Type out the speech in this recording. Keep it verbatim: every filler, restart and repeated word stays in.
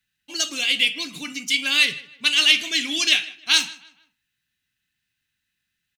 ผมละเบื่อไอเด็กรุ่นคุณจริงๆเลยมันอะไรก็ไม่รู้เนี่ยฮะ